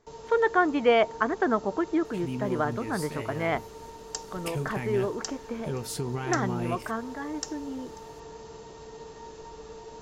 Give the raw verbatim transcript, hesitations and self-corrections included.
そんな感じで、あなたの心地よくゆったりはどうなんでしょうかね。この風を受けて、何にも考えずに。